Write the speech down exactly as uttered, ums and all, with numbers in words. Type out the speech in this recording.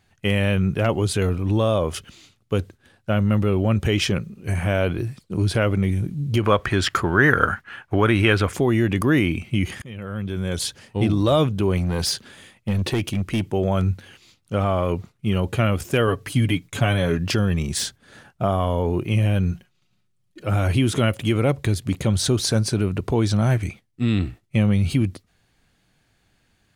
and that was their love. But I remember one patient had was having to give up his career. What he, he has a four-year degree he earned in this. Ooh. He loved doing this and taking people on, uh, you know, kind of therapeutic kind of journeys. Uh, and uh, he was going to have to give it up because he becomes so sensitive to poison ivy. Mm. I mean, he would